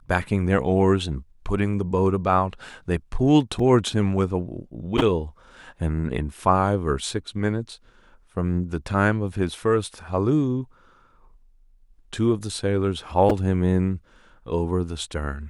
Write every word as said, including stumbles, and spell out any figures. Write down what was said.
Backing their oars and putting the boat about, they pulled towards him with a will, and in five or six minutes from the time of his first halloo, two of the sailors hauled him in over the stern.